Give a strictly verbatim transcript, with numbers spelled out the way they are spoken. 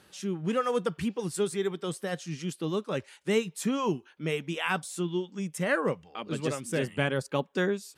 We don't know what the people associated with those statues used to look like. They too may be absolutely terrible. Uh, but is what just, I'm saying. Just better sculptors.